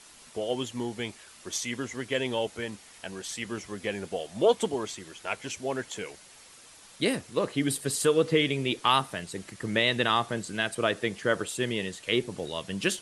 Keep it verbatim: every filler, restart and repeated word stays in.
Ball was moving, receivers were getting open, and receivers were getting the ball. Multiple receivers, not just one or two. Yeah, look, he was facilitating the offense and could command an offense, and that's what I think Trevor Siemian is capable of. And just